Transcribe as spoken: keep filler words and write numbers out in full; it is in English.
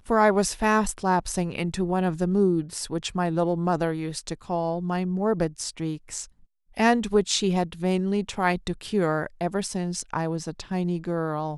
for I was fast lapsing into one of the moods which my little mother used to call my morbid streaks, and which she had vainly tried to cure ever since I was a tiny girl.